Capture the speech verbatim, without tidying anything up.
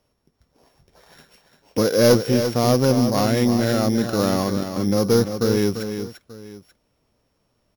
But as he saw them lying there on the ground, another phrase